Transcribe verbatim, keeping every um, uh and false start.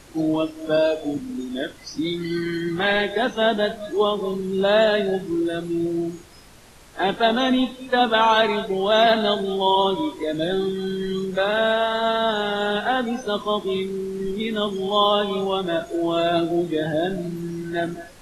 توفى كل نفس ما كسبت وهم لا يظلمون أفمن اتبع رضوان الله كمن باء بسخط من الله ومأواه جهنم